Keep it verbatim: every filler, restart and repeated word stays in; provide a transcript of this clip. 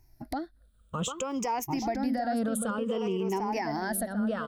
ಅಷ್ಟೊಂದ್ ಜಾಸ್ತಿ ಬಡ್ಡಿ ದರ ಇರೋ ಸಾಲದಲ್ಲಿ ನಮ್ಗೆ